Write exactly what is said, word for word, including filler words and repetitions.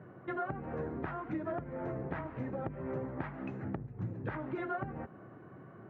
Give up, don't give up, don't give up, don't give up.